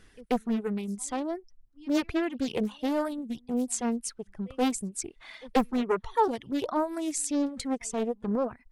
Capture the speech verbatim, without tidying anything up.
If we remain silent, we appear to be inhaling the incense with complacency. If we repel it, we only seem to excite it the more.